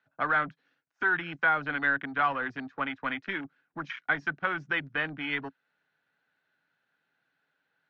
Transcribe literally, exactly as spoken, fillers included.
around thirty thousand American dollars in twenty twenty-two, which I suppose they'd then be able